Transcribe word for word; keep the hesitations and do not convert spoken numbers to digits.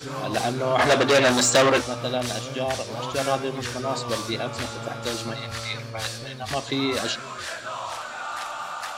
لأنه إحنا بدينا نستورد مثلا أشجار، الأشجار هذه مش مناسبة للبيئة، بتحتاج مياه كثير، بينما في أشجار